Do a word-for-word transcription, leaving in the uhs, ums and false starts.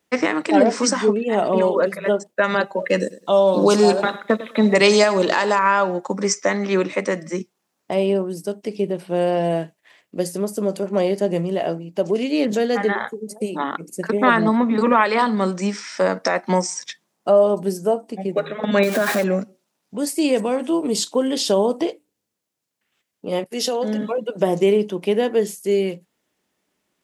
في اماكن تعرفي للفسح تزوريها، والاكل اه واكلات بالظبط. السمك وكده، اه تعرفي. والمكتبة اسكندرية والقلعة وكوبري ستانلي والحتت دي. ايوه بالظبط كده. ف بس مرسى مطروح ميتها جميلة قوي. طب قولي لي البلد اللي انا انت نفسك اسمع تسافريها اسمع ان بره. هم بيقولوا عليها المالديف بتاعت مصر، اه بالظبط من كده. كتر ما ميتها حلوة. بصي هي برضو مش كل الشواطئ، يعني في شواطئ مم. برضو اتبهدلت وكده، بس